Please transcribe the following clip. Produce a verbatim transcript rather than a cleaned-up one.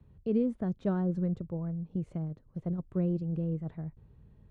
"It is that Giles Winterbourne," he said, with an upbraiding gaze at her.